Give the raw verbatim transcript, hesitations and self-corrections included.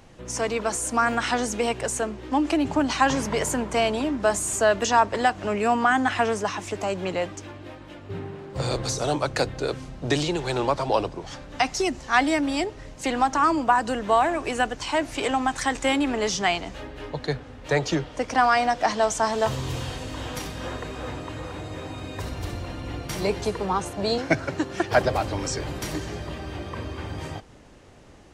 سوري بس ما عنا حجز بهيك اسم، ممكن يكون الحجز باسم تاني، بس برجع بقول لك انه اليوم ما عنا حجز لحفلة عيد ميلاد. أه بس أنا مأكد، دليني وين المطعم وأنا بروح. أكيد، على اليمين في المطعم وبعده البار، وإذا بتحب في له مدخل تاني من الجنينة. أوكي، ثانك يو. تكرم عينك، أهلا وسهلا. ليك كيف معصبين؟ هات لبعتهم مساء.